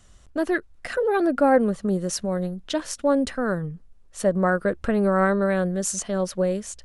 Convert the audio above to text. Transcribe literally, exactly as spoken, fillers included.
"Mother, come round the garden with me this morning, just one turn," said Margaret, putting her arm around Missus Hale's waist.